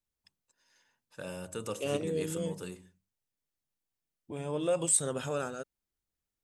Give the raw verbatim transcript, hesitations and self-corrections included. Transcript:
فتقدر يعني تفيدني بإيه في والله، النقطة دي؟ والله بص انا بحاول على